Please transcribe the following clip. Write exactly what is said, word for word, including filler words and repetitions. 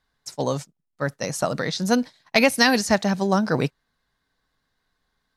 full of birthday celebrations. And I guess now we just have to have a longer week.